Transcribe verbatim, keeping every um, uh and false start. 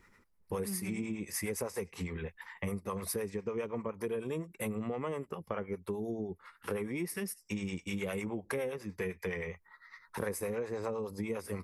pues Ujú. sí, sí es asequible. Entonces yo te voy a compartir el link en un momento para que tú revises y, y ahí buques y te, te reserves esos dos días en